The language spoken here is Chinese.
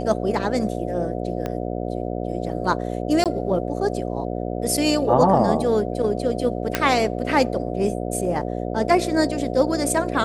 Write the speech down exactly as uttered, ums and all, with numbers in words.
一个回答问题的这个人了，因为我我不喝酒，所以我可能就就就就不太不太懂这些，呃，但是呢，就是德国的香肠。